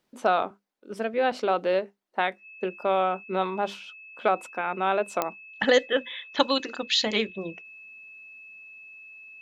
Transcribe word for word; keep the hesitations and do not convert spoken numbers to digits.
Co? Zrobiłaś lody, tak, tylko no, masz klocka, no ale co? Ale to, to był tylko przerywnik.